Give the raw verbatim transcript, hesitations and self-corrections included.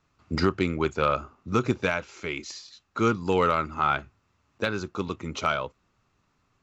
dripping with a, look at that face. Good Lord on high. That is a good-looking child.